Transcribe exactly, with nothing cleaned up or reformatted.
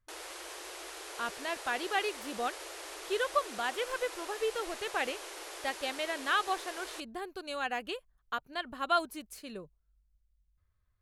আপনার পারিবারিক জীবন কীরকম বাজেভাবে প্রভাবিত হতে পারে তা ক্যামেরা না বসানোর সিদ্ধান্ত নেওয়ার আগে আপনার ভাবা উচিত ছিল।